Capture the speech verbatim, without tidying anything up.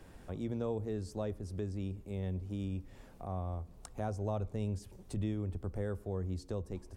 Uh, even though his life is busy and he uh, has a lot of things to do and to prepare for, he still takes the